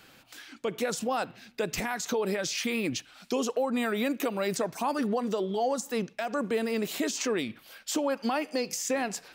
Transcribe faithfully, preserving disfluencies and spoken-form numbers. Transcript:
But guess what? The tax code has changed. Those ordinary income rates are probably one of the lowest they've ever been in history. So it might make sense